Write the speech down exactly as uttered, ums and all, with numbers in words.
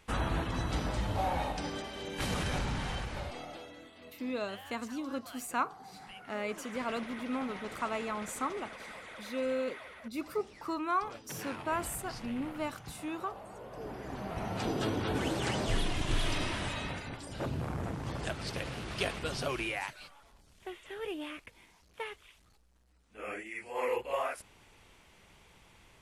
Pu euh, faire vivre tout ça euh, et de se dire à l'autre bout du monde on peut travailler ensemble. Je... Du coup, comment se passe une ouverture ? Get the Zodiac. The Zodiac? That's... the evil Autobots.